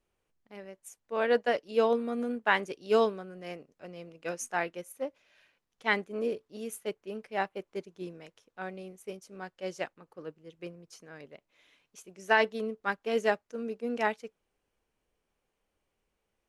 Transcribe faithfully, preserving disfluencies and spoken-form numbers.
Evet. Bu arada iyi olmanın bence iyi olmanın en önemli göstergesi kendini iyi hissettiğin kıyafetleri giymek. Örneğin senin için makyaj yapmak olabilir. Benim için öyle. İşte güzel giyinip makyaj yaptığım bir gün gerçekten